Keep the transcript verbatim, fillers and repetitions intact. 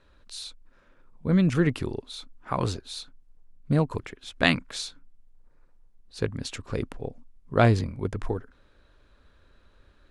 Women's ridicules, houses, mail coaches, banks, said Mister Claypole, rising with the porter.